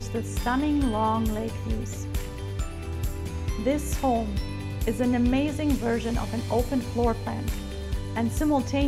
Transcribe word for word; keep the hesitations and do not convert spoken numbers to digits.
The stunning long lake views. This home is an amazing version of an open floor plan and simultaneously